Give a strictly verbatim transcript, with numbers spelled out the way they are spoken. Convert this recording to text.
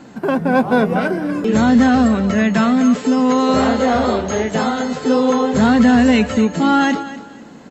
Radha on the dance floor, Radha on the dance floor, Radha likes to party.